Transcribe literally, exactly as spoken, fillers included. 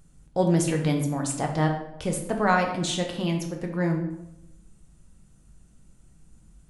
Old Mister Dinsmore stepped up, kissed the bride, and shook hands with the groom.